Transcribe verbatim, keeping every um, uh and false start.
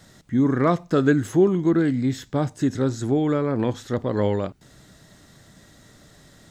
Più ratta del folgore gli spazi trasvola la nostra parola.